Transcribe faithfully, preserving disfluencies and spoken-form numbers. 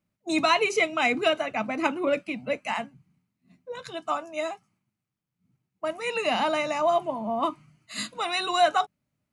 มีบ้านที่เชียงใหม่เพื่อจะกลับไปทำธุรกิจด้วยกันแล้วคือตอนเนี้ยมันไม่เหลืออะไรแล้วอะหมอมันไม่รู้จะต้อง